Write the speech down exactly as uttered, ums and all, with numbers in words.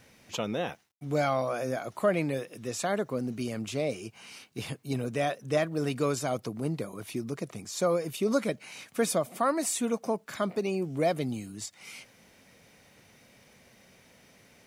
on that. Well, according to this article in the B M J, you know, that, that really goes out the window if you look at things. So if you look at, first of all, pharmaceutical company revenues